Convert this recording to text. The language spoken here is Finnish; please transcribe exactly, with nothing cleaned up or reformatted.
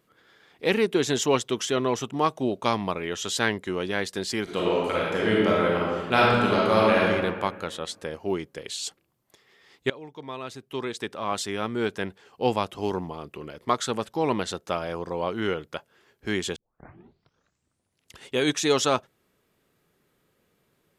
Erityisen suosituksi on noussut makuukammari, jossa sänkyy jäisten siirtoluokkareiden ympäröimä lämpötila kaksikymmentäviisi pakkasasteen huiteissa. Ja ulkomaalaiset turistit Aasiaa myöten ovat hurmaantuneet, maksavat kolmesataa euroa yöltä hyisessä. Ja yksi osa